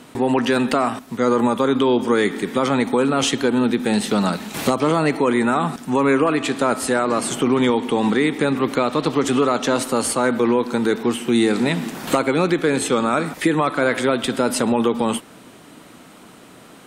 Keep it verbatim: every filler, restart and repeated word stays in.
Vom urgenta pe următoare două proiecte, plaja Nicolina și Căminul de Pensionari. La plaja Nicolina vom relua licitația la sfârșitul lunii octombrie pentru ca toată procedura aceasta să aibă loc în decursul iernii. La Căminul de Pensionari, firma care a creat licitația Moldoconstrucții